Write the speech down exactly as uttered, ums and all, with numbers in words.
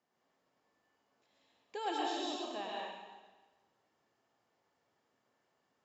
тоже шутка